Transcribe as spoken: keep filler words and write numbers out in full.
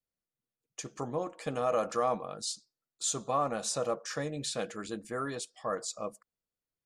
To promote Kannada dramas, Subbana set up training centres in various parts of